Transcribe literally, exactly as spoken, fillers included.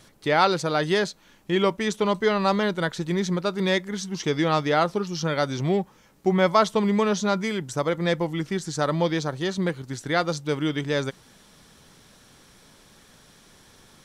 και άλλες αλλαγές, η υλοποίηση των οποίων αναμένεται να ξεκινήσει μετά την έγκριση του σχεδίου αναδιάρθρωσης του συνεργατισμού, που με βάση το μνημόνιο συναντήληψης θα πρέπει να υποβληθεί στις αρμόδιες αρχές μέχρι τις τριάντα Σεπτεμβρίου δύο χιλιάδες δεκαεπτά.